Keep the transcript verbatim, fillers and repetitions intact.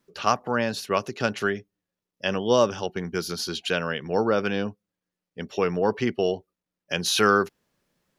top brands throughout the country and love helping businesses generate more revenue, employ more people, and serve